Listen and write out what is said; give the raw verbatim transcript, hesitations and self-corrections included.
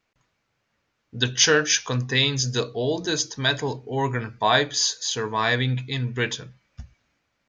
The church contains the oldest metal organ pipes surviving in Britain.